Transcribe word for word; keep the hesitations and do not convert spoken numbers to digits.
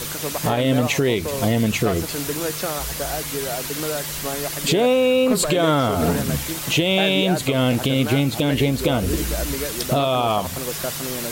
I am intrigued. I am intrigued. James Gunn. James Gunn. James Gunn. James Gunn. Uh,